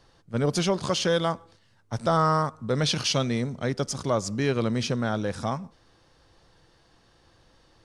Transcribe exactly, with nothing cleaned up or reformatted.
ואני רוצה לשאול אותך שאלה. אתה במשך שנים היית צריך להסביר למי שמעליך,